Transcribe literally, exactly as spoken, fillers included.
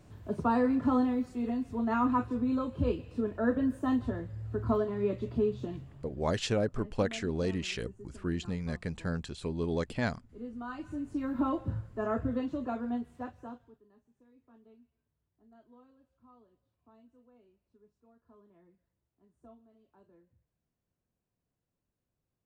Aspiring culinary students will now have to relocate to an urban center for culinary education. But why should I perplex your ladyship with reasoning that can turn to so little account? It is my sincere hope that our provincial government steps up with the necessary funding and that Loyalist College finds a way to restore culinary and so many other